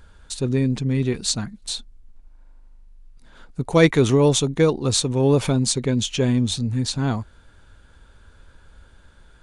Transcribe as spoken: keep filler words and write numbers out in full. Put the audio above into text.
to the intermediate sects. The Quakers were also guiltless of all offence against James and his house.